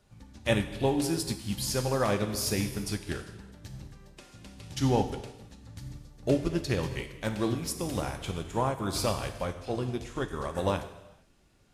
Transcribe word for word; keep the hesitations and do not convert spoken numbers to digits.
and it closes to keep similar items safe and secure. To open, open the tailgate and release the latch on the driver's side by pulling the trigger on the latch.